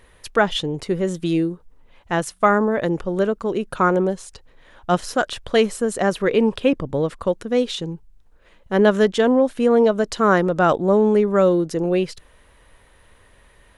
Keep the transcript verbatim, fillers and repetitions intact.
expression to his view, as farmer and political economist, of such places as were incapable of cultivation, and of the general feeling of the time about lonely roads and waste